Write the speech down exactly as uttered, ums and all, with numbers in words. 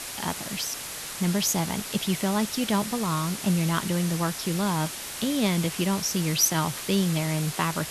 others. Number seven, if you feel like you don't belong and you're not doing the work you love, and if you don't see yourself being there in five or